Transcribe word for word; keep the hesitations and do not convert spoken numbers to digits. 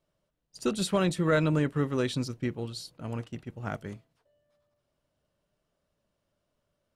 Still just wanting to randomly improve relations with people. Just I want to keep people happy.